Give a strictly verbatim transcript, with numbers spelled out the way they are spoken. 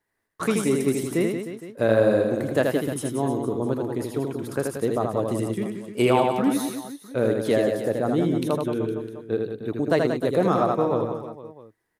prise d'électricité, euh, donc il t'a fait effectivement donc, remettre en question tout le stress que tu avais par rapport à tes études, et en plus, euh, qui, a, qui t'a permis une sorte de, de, de contact. Donc il y a quand même un rapport